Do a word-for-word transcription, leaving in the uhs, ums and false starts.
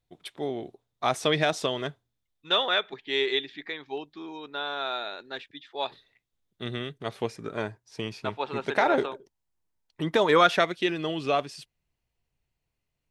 Tipo, ação e reação, né? Não é, porque ele fica envolto na, na Speed Force, Uhum, a força da... É, sim, na sim. força da Cara, aceleração. então, eu achava que ele não usava esses